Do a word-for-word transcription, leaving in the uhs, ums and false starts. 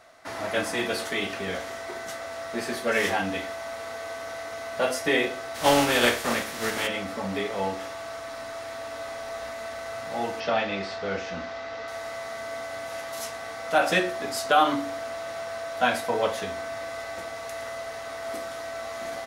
I can see the street here. This is very handy. That's the only electronic remaining from the old old Chinese version. That's it, it's done. Thanks for watching.